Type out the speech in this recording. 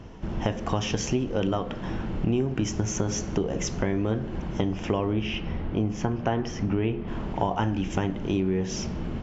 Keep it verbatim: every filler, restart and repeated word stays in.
have cautiously allowed new businesses to experiment and flourish in sometimes grey or undefined areas.